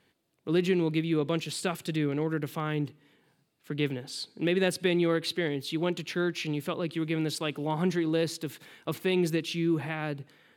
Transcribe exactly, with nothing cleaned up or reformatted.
Religion will give you a bunch of stuff to do in order to find forgiveness. And maybe that's been your experience. You went to church and you felt like you were given this like laundry list of, of things that you had